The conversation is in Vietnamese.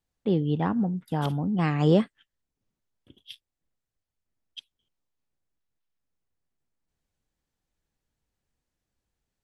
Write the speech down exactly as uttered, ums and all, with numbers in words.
Điều gì đó mong chờ mỗi ngày á.